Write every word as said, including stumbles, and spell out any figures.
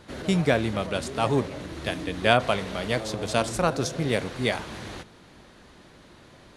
hingga lima belas tahun dan denda paling banyak sebesar seratus miliar rupiah.